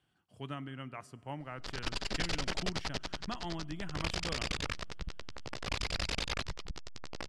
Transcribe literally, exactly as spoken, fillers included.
خودم ببینم دست پام قطع شد، چه میدونم کور شم، من آمادگی همشو دارم.